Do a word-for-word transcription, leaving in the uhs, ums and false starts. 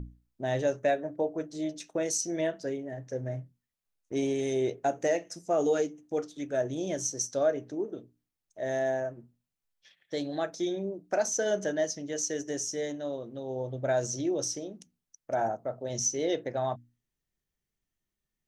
né? Já pega um pouco de, de conhecimento aí, né, também. E até que tu falou aí de Porto de Galinhas, essa história e tudo, tem uma aqui em Pra Santa, né? Se um dia vocês descerem no, no, no Brasil, assim, para para conhecer, pegar uma